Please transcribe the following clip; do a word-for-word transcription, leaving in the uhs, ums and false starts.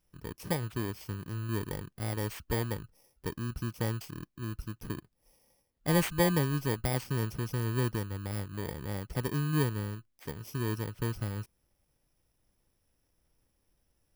的创作型音乐人 Alice Bowman 的 E P 专辑 E P 二。Alice Bowman 一九八七年出生于瑞典的马尔默，那他的音乐呢，总是有一种非常